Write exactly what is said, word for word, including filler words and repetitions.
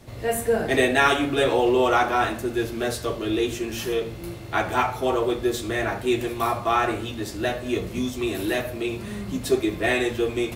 That's good. And then now you blame, oh Lord, I got into this messed up relationship. Mm-hmm. I got caught up with this man. I gave him my body. He just left. He abused me and left me. Mm-hmm. He took advantage of me.